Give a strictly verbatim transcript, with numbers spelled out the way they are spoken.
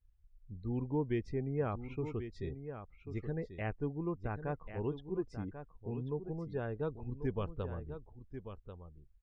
দুর্গ বেছে নিয়ে আফসোস হচ্ছে, যেখানে এতগুলো টাকা খরচ করেছি অন্য কোনো জায়গা ঘুরতে পারতাম আমি ঘুরতে পারতাম আমি